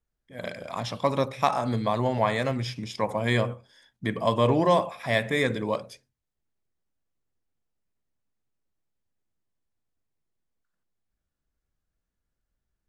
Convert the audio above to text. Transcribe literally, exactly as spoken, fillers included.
آه، عشان خاطر اتحقق من معلومة معينة، مش مش رفاهية، بيبقى ضرورة حياتية دلوقتي.